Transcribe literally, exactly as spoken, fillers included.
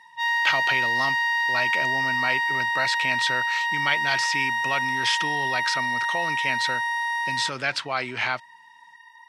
palpate a lump like a woman might with breast cancer. You might not see blood in your stool like someone with colon cancer. And so that's why you have